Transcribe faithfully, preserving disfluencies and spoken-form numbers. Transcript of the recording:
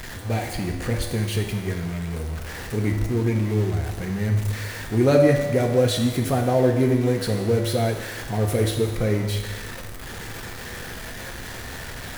back to you, pressed down, shaking together, running over. It'll be poured into your lap. Amen. We love you. God bless you. You can find all our giving links on the website, our Facebook page.